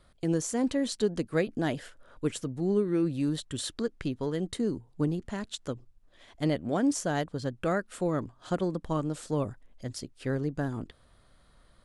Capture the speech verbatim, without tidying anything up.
In the center stood the great knife, which the Boolooroo used to split people in two when he patched them, and at one side was a dark form huddled upon the floor and securely bound.